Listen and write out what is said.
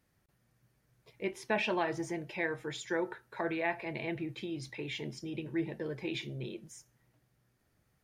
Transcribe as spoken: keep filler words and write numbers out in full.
It specializes in care for stroke, cardiac and amputees patients needing rehabilitation needs.